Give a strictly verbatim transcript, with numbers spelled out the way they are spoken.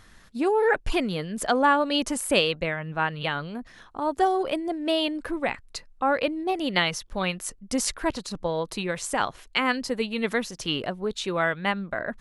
Your opinions, allow me to say, Baron von Young, although in the main correct, are in many nice points discreditable to yourself and to the university of which you are a member.